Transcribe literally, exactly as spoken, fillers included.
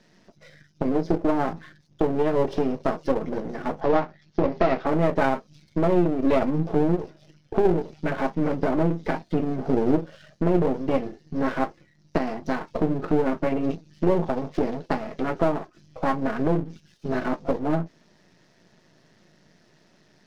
ผมรู้สึกว่าตรงนี้โอเคตอบโจทย์เลยนะครับเพราะว่าส่วนแตกเขาเนี่ยจะไม่แหลมพุ่งพุ่งนะครับมันจะไม่กัดกินหูไม่โดดเด่นนะครับแต่จะคุมเครือไปในเรื่องของเสียงแตกแล้วก็ความหนานุ่มนะครับผมว่า